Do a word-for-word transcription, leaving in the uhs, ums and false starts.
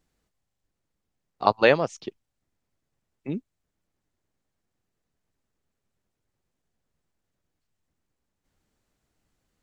Anlayamaz ki. Hı?